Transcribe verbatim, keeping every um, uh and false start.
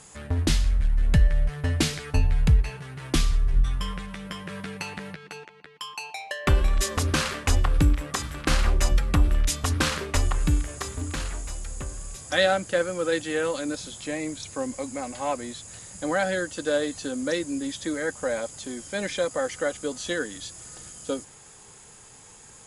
Hey, I'm Kevin with A G L, and this is James from Oak Mountain Hobbies, and we're out here today to maiden these two aircraft to finish up our scratch build series. So